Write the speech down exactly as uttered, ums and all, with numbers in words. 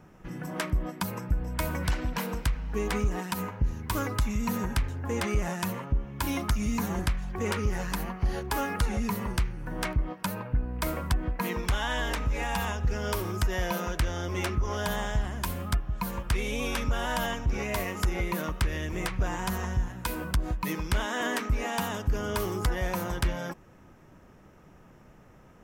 Baby, I want you. Baby, I need you. Baby, I want you. Me man ya gonzel domingo. Me man ya se open me ba. Me man ya gonzel.